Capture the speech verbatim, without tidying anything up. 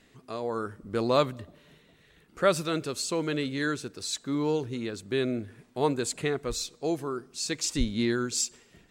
Our beloved president of so many years at the school, he has been on this campus over sixty years.